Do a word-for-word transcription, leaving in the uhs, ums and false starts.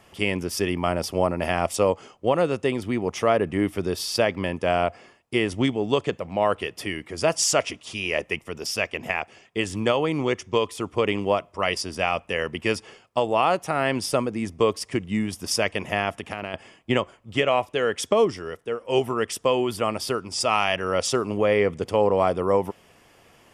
Kansas City minus one and a half. So one of the things we will try to do for this segment uh, is we will look at the market too, because that's such a key, I think, for the second half, is knowing which books are putting what prices out there, because a lot of times some of these books could use the second half to kind of, you know, get off their exposure if they're overexposed on a certain side or a certain way of the total, either over